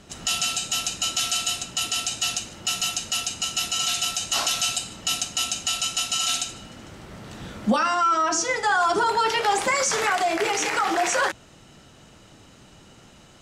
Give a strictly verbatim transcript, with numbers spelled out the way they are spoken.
哇，是的，透过这个三十秒的影片，先跟我们说。